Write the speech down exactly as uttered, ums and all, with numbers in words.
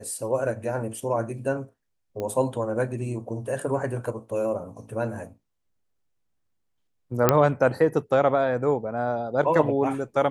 السواق رجعني بسرعة جدا، ووصلت وانا بجري، وكنت اخر واحد يركب الطيارة، انا كنت منهج. ده اللي هو انت لحقت الطياره بقى يا دوب، انا اه بركب من أح والطياره